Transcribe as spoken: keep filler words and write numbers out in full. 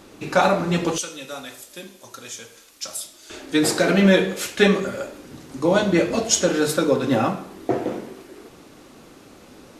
I karm niepotrzebnie danych w tym okresie czasu. Więc karmimy w tym gołębie od czterdziestego dnia.